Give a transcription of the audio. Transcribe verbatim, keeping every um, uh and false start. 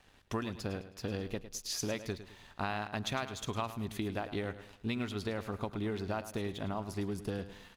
brilliant to, to get selected. Uh, and Chad just took off midfield that year. Lingers was there for a couple of years at that stage, and obviously was the